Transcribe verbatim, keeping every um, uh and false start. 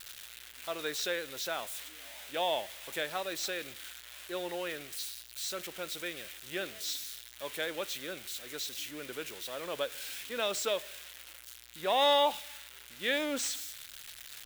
How do they say it in the South? Y'all. Okay, how do they say it in Illinois and central Pennsylvania? Yins. Okay, what's yins? I guess it's you individuals. I don't know, but, you know, so y'all, yous,